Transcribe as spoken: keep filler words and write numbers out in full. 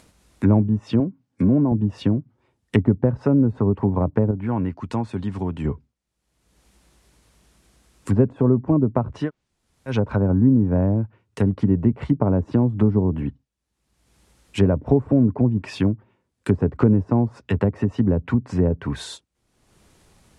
L'ambition, mon ambition, est que personne ne se retrouvera perdu en écoutant ce livre audio. Vous êtes sur le point de partir à travers l'univers tel qu'il est décrit par la science d'aujourd'hui. J'ai la profonde conviction que cette connaissance est accessible à toutes et à tous.